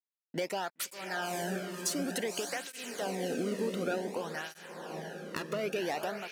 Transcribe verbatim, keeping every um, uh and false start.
내가 아프거나 친구들에게 따돌림당해 울고 돌아오거나 아빠에게 야단 맞고